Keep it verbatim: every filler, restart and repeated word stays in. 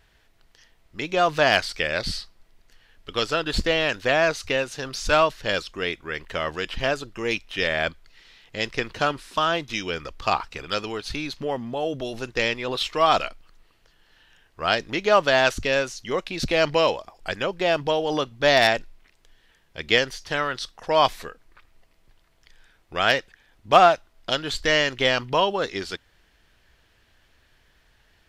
Miguel Vasquez, because understand, Vasquez himself has great ring coverage, has a great jab, and can come find you in the pocket. In other words, he's more mobile than Daniel Estrada. Right? Miguel Vasquez, Yorkis Gamboa. I know Gamboa looked bad against Terence Crawford. Right? But understand, Gamboa is a